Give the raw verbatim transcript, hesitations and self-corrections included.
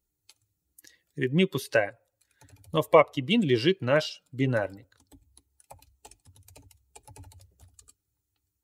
Readme пустая. Но в папке bin лежит наш бинарник.